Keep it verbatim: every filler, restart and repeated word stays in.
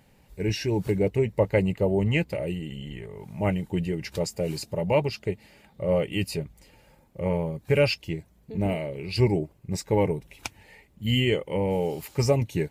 решила приготовить, пока никого нет, а и маленькую девочку оставили с прабабушкой, эти пирожки на жиру, на сковородке. И в казанке